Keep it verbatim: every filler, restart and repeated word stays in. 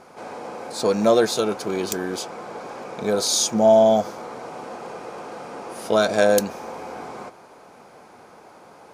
So another set of tweezers. You got a small flathead.